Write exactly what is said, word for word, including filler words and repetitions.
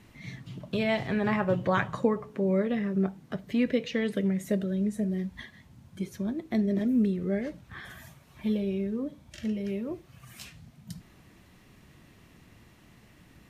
Yeah, and then I have a black cork board. I have a few pictures, like my siblings, and then this one, and then a mirror. Hello, hello.